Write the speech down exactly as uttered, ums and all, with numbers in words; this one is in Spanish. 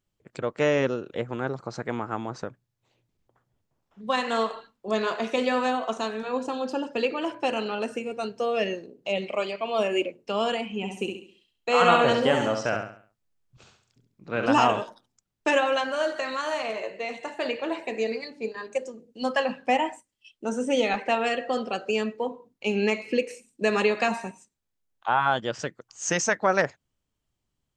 Creo que el- es una de las cosas que más amo hacer. Bueno, bueno, es que yo veo, o sea, a mí me gustan mucho las películas, pero no le sigo tanto el, el rollo como de directores y así. No, Pero no, te hablando entiendo, o de, sea, relajado. claro, pero hablando del tema de, de estas películas que tienen el final que tú no te lo esperas, no sé si llegaste a ver Contratiempo en Netflix de Mario Casas. Ah, yo sé, cu- sí sé cuál es.